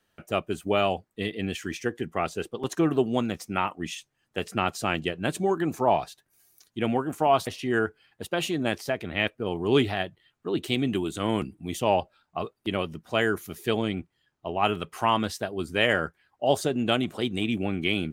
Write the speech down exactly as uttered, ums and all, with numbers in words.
up as well in, in this restricted process. But let's go to the one that's not re- that's not signed yet, and that's Morgan Frost. You know, Morgan Frost last year, especially in that second half, Bill, really had really came into his own. We saw, uh, you know, the player fulfilling a lot of the promise that was there. All said and done, he played in eighty-one games.